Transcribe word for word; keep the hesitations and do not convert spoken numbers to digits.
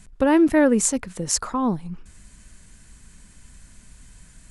But I'm fairly sick of this crawling.